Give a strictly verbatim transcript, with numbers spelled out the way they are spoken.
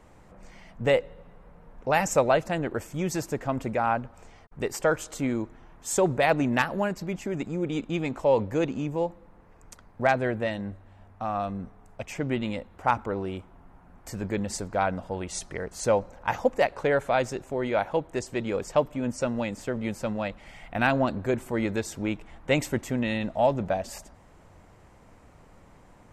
that lasts a lifetime, that refuses to come to God, that starts to so badly not want it to be true that you would e- even call good evil rather than um, attributing it properly to the goodness of God and the Holy Spirit. So I hope that clarifies it for you. I hope this video has helped you in some way and served you in some way, and I want good for you this week. Thanks for tuning in. All the best.